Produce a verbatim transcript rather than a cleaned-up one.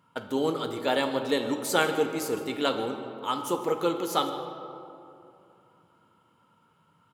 ह्या दोन अधिकाऱ्यांमदले लुकसाण करपी सर्तीक लागून आमचो प्रकल्प सामको